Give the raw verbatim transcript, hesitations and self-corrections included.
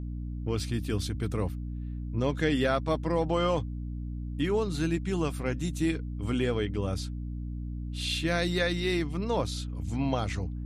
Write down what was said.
— восхитился Петров. «Ну-ка я попробую». И он залепил Афродите в левый глаз. «Ща я ей в нос вмажу»,